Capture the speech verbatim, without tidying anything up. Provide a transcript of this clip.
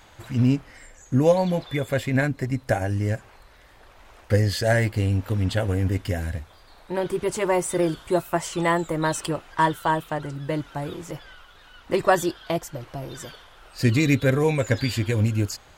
Finì l'uomo più affascinante d'Italia. Pensai che incominciavo a invecchiare. Non ti piaceva essere il più affascinante maschio alfalfa del bel paese, del quasi ex bel paese? Se giri per Roma capisci che è un'idiozia.